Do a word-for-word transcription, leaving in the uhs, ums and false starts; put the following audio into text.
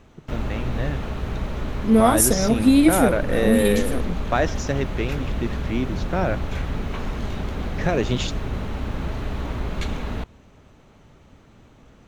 também, né? Mas Nossa, é assim, horrível, cara, é é... horrível. pais que se arrependem de ter filhos, cara. Cara, a gente